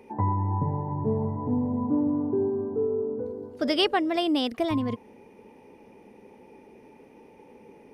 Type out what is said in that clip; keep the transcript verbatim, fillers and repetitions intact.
புதுகை பண்பலை நேயர்கள் அனைவருக்கும்